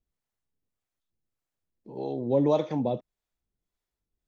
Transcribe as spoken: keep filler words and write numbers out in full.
तो world war की हम बात